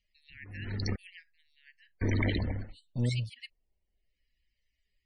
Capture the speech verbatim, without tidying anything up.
Bu şekilde